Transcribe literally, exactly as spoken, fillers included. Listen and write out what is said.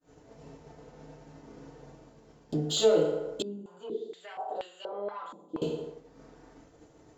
Джой, иди завтра за замашки.